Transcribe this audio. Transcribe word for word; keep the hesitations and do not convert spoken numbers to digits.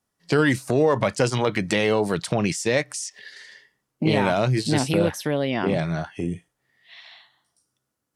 thirty-four, but doesn't look a day over twenty-six. You yeah. know, he's just. No, he uh, looks really young. Yeah, no, he.